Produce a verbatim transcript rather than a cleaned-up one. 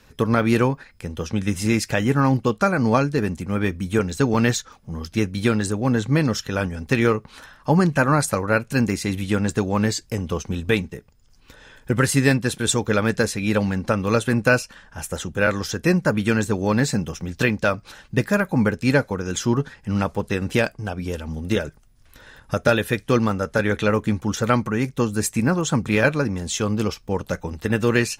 Tornaviero, que en dos mil dieciséis cayeron a un total anual de veintinueve billones de wones, unos diez billones de wones menos que el año anterior, aumentaron hasta lograr treinta y seis billones de wones en dos mil veinte. El presidente expresó que la meta es seguir aumentando las ventas hasta superar los setenta billones de wones en dos mil treinta, de cara a convertir a Corea del Sur en una potencia naviera mundial. A tal efecto, el mandatario aclaró que impulsarán proyectos destinados a ampliar la dimensión de los portacontenedores